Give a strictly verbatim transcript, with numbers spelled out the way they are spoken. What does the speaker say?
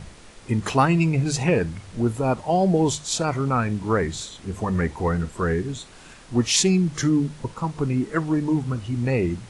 inclining his head with that almost saturnine grace, if one may coin a phrase, which seemed to accompany every movement he made,